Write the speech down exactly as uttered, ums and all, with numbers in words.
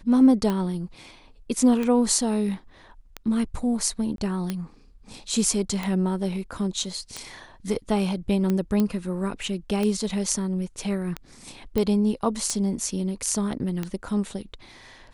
Mamma, darling, it's not at all so. My poor sweet darling, she said to her mother, who, conscious that they had been on the brink of a rupture, gazed at her son with terror. But in the obstinacy and excitement of the conflict,